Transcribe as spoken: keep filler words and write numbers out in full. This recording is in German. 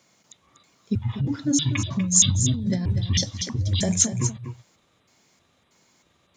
Die Befugnisse müssen dadurch aktiv gesetzt werden.